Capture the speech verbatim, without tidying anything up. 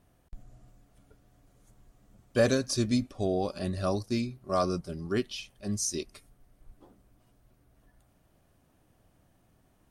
Better to be poor and healthy rather than rich and sick.